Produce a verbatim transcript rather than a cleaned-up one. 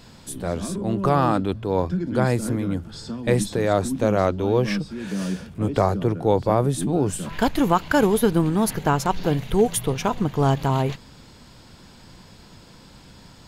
Stars, un kādu to gaismiņu es tajā starā došu, nu tā tur kopā viss būs. Katru vakaru uzvedumu noskatās aptuveni tūkstošu apmeklētāju.